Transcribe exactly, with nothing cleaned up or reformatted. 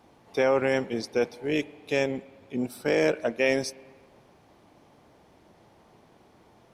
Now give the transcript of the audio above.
theorem is that we can infer against